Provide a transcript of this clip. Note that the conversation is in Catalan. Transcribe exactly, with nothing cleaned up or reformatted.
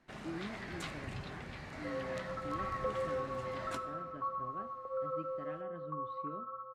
I ben interessat, si no es procedeix a les proves, es dictarà la resolució